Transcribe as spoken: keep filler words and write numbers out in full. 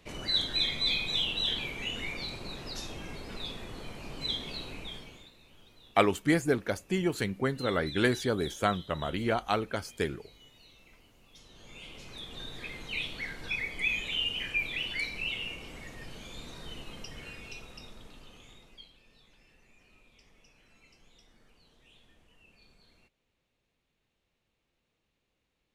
A los pies del castillo se encuentra la iglesia de Santa María al Castello.